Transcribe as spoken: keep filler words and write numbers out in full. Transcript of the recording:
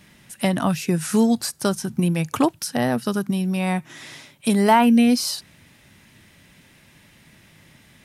En als je voelt dat het niet meer klopt, hè, of dat het niet meer in lijn is,